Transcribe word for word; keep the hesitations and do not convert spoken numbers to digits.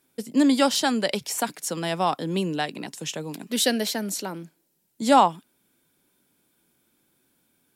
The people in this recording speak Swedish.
Nej, men jag kände exakt som när jag var i min lägenhet första gången. Du kände känslan? Ja.